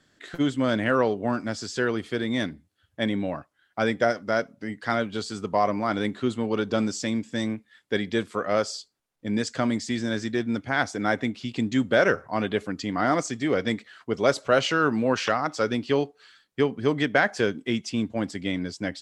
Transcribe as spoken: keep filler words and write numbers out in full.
Kuzma and Harrell weren't necessarily fitting in anymore. I think that that kind of just is the bottom line. I think Kuzma would have done the same thing that he did for us in this coming season as he did in the past. And I think he can do better on a different team. I honestly do. I think with less pressure, more shots, I think he'll he'll he'll get back to eighteen points a game this next